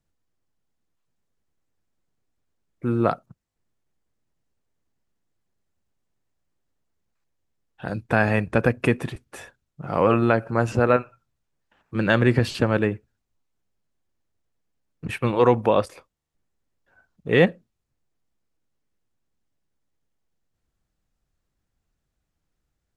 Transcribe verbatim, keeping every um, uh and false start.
لا. انت هنتاتك كترت. اقول لك مثلا من امريكا الشمالية. مش من اوروبا اصلا. ايه؟